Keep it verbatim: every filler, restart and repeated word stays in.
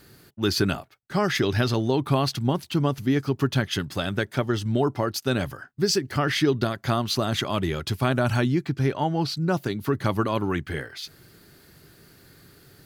Listen up. CarShield has a low-cost month-to-month vehicle protection plan that covers more parts than ever. Visit carshield.com slash audio to find out how you could pay almost nothing for covered auto repairs.